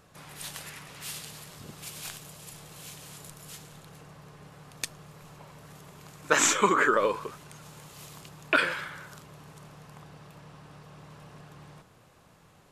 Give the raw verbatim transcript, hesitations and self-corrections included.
That's so gross.